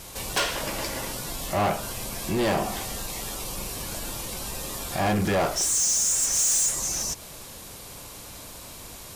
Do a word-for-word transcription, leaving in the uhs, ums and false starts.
Alright, now, and about